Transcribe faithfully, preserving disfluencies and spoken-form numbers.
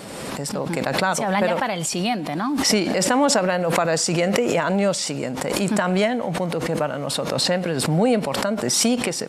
Esto uh-huh. queda claro. Se habla ya para el siguiente, ¿no? Sí, estamos hablando para el siguiente y años siguientes. Y uh-huh. también un punto que para nosotros siempre es muy importante, sí que se